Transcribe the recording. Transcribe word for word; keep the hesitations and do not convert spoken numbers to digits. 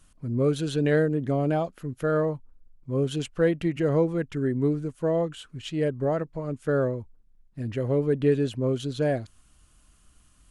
When Moses and Aaron had gone out from Pharaoh, Moses prayed to Jehovah to remove the frogs which he had brought upon Pharaoh, and Jehovah did as Moses asked.